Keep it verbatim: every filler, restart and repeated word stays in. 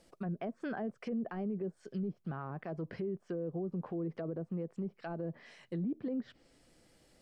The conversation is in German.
beim Essen als Kind einiges nicht mag. Also Pilze, Rosenkohl, ich glaube, das sind jetzt nicht gerade Lieblings